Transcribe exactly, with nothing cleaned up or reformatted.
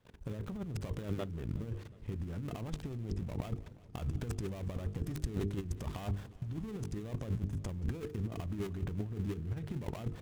රැකවරණ සපයන්නට මෙන්ම හෙදියන් අවශ්‍ය වනු ඇති බවත් අධික සේවා බරක් ඇති සේවකයන් සහ දුර්වල සේවා පද්ධති සමග එම අභියෝගයට මුහුණ දිය නොහැකි බවත්